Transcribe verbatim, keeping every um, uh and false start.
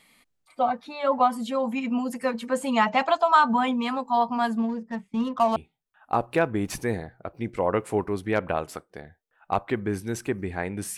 Só que eu gosto de ouvir música, tipo assim, até pra tomar banho mesmo, eu coloco umas músicas assim, coloco. आप क्या बेचते हैं? अपनी product photos भी आप डाल सकते हैं। आपके बिजनेस के बिहाइंड द